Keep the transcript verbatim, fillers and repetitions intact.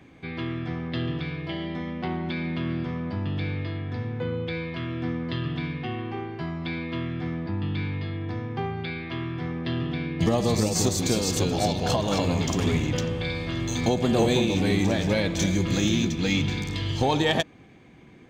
Brothers and sisters of all color and creed, open the vein, red, red, do you bleed, bleed? Hold your head.